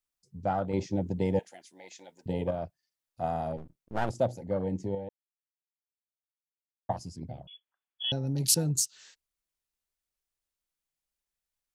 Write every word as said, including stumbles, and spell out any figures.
validation of the data, transformation of the data, uh, a lot of steps that go into it. Processing power. Yeah, that makes sense.